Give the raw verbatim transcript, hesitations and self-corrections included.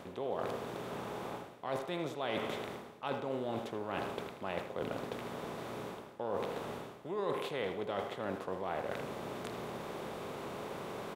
door are things like, I don't want to rent my equipment, or we're okay with our current provider.